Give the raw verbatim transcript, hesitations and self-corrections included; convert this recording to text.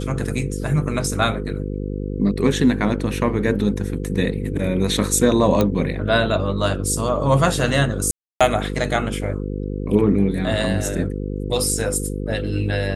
مشروع كتاكيت، احنا كنا نفس القعده كده. ما تقولش انك عملت مشروع بجد وانت في ابتدائي، ده, ده شخصية الله اكبر يعني. لا لا والله، بس هو هو فشل يعني، بس انا احكي لك عنه شويه. قول قول يا عم، آه حمستني. بص يا اسطى،